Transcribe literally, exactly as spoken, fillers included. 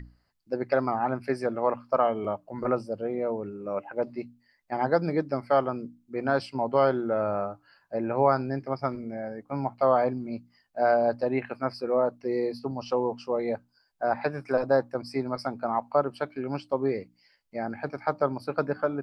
ده بيتكلم عن عالم فيزياء اللي هو اللي اخترع القنبلة الذرية وال- والحاجات دي. يعني عجبني جدا فعلا، بيناقش موضوع ال- اللي هو ان انت مثلا يكون محتوى علمي، آه، تاريخي في نفس الوقت، آه، اسلوب مشوق شوية. آه، حتة الأداء التمثيلي مثلا كان عبقري بشكل مش طبيعي. يعني حتة حتى الموسيقى دي خلت